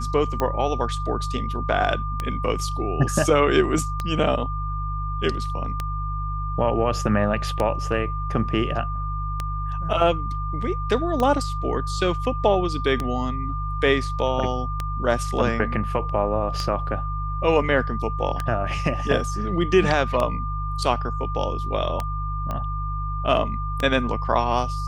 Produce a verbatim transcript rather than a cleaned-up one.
both of our all of our sports teams were bad in both schools. So it was, you know, it was fun. What what's the main like sports they compete at? Um, we there were a lot of sports. So football was a big one. Baseball, like wrestling, American football or soccer. Oh, American football. Oh yeah. Yes, we did have um soccer, football as well. Oh. Um, and then lacrosse.